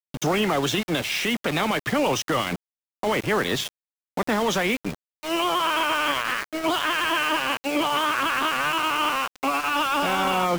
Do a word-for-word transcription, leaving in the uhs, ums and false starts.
dream I was eating a sheep and now my pillow's gone. Oh wait, here it is. What the hell was I eating?